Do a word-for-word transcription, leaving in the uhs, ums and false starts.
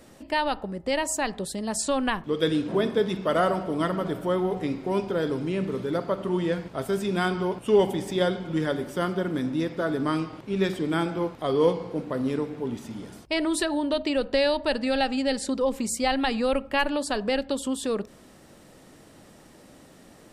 A cometer asaltos en la zona. Los delincuentes dispararon con armas de fuego en contra de los miembros de la patrulla, asesinando a su oficial Luis Alexander Mendieta Alemán y lesionando a dos compañeros policías. En un segundo tiroteo perdió la vida el suboficial mayor Carlos Alberto Sucio Ortiz.